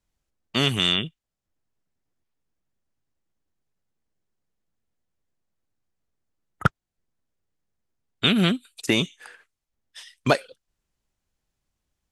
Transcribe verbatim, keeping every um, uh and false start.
Uhum. Uhum. Sim. Mas,